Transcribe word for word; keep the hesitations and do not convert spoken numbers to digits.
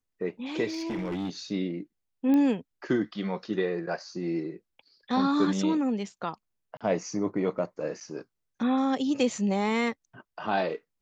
で、景色もいいし、うん。空気も綺麗だし、本当ああ、そうに、なんですか。はい、すごく良かったです。ああ、いいですね。はい。